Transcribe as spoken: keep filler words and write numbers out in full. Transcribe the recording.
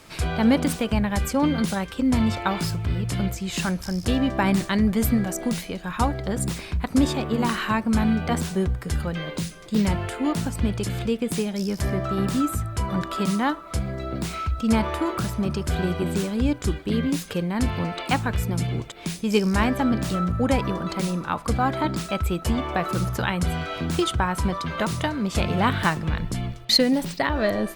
Damit es der Generation unserer Kinder nicht auch so geht und sie schon von Babybeinen an wissen, was gut für ihre Haut ist, hat Michaela Hagemann das B Ö B gegründet. Die Naturkosmetik-Pflegeserie für Babys und Kinder. Die Naturkosmetik-Pflegeserie tut Babys, Kindern und Erwachsenen gut. Wie sie gemeinsam mit ihrem Bruder ihr Unternehmen aufgebaut hat, erzählt sie bei fünf zu eins. Viel Spaß mit Doktor Michaela Hagemann. Schön, dass du da bist.